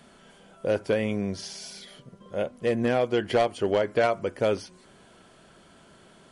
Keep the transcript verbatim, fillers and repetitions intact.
uh, things, uh, and now their jobs are wiped out because